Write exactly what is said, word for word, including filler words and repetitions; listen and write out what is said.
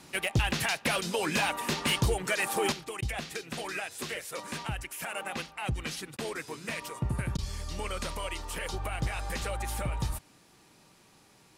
여기 안타까운 몰락 이 공간의 소용돌이 같은 혼란 속에서 아직 살아남은 아군은 신호를 보내줘 무너져버린 최후방 앞에 저지선